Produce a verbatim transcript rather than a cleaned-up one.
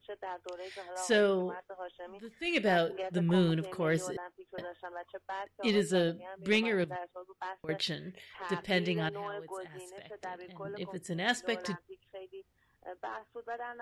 So the thing about the moon, of course, it is a bringer of fortune, depending on how it's aspected. And if it's an aspected